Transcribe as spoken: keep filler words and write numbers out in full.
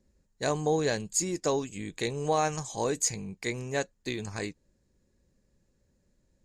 有無人知道愉景灣海晴徑一段係